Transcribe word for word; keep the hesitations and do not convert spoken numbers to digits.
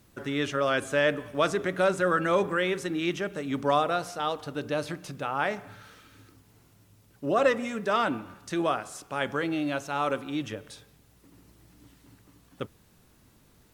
The Israelites said, "Was it because there were no graves in Egypt that you brought us out to the desert to die? What have you done to us by bringing us out of Egypt?"